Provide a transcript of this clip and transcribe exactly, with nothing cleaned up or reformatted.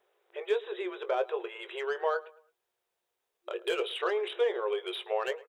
And just as he was about to leave, he remarked, "I did a strange thing early this morning.